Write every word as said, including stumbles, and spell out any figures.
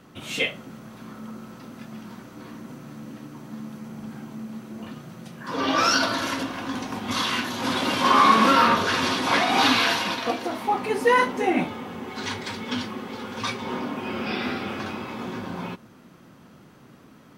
Shit. What the fuck is that thing?